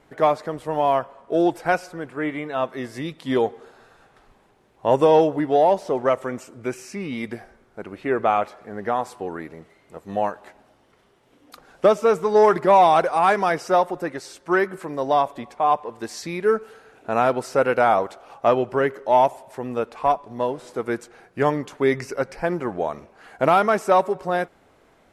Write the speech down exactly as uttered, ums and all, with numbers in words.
The gospel comes from our Old Testament reading of Ezekiel, although we will also reference the seed that we hear about in the gospel reading of Mark. Thus says the Lord God, I myself will take a sprig from the lofty top of the cedar, and I will set it out. I will break off from the topmost of its young twigs a tender one, and I myself will plant